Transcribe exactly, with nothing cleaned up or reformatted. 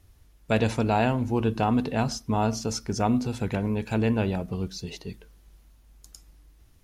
Bei der Verleihung wurde damit erstmals das gesamte vergangene Kalenderjahr berücksichtigt.